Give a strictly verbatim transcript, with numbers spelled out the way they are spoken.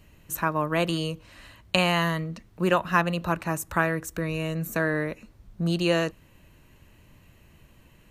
have already, and we don't have any podcast prior experience or media